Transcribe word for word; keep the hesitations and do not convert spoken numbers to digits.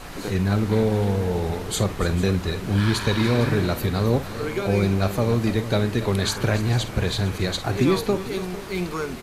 en algo sorprendente, un misterio relacionado o enlazado directamente con extrañas presencias. ¿A ti esto?